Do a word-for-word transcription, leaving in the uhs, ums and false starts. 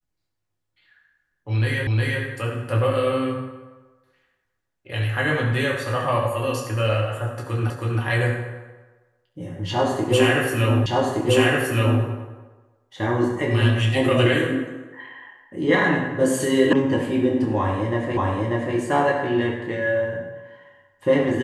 أمنية أمنية تالتة بقى، يعني حاجة مادية بصراحة. خلاص كده أخدت كل كل حاجة. يعني مش عاوز مش تتجوز عارف أصلا؟ لو مش عاوز مش تتجوز عارف أصلا؟ لو مش عاوز ما أجهز هي دي حاجة قدرية. أكيد. يعني بس لو أنت في بنت معينة في معينة فيساعدك إنك آه، فاهم إزاي.